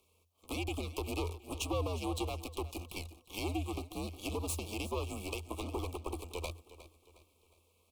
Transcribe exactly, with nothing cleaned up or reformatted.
வீடுகள் தவிர உஜ்வாலா யோஜனா திட்டத்தின் கீழ் ஏழைகளுக்கு இலவச எரிவாயு இணைப்புகள் வழங்கப்படுகின்றன.